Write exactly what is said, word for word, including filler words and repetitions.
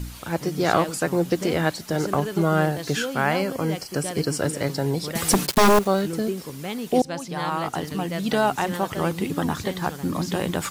Hattet ihr auch, sag mir bitte, ihr hattet dann auch mal Geschrei und dass ihr das als Eltern nicht akzeptieren wolltet? Oh ja, als mal wieder einfach Leute übernachtet hatten und da in der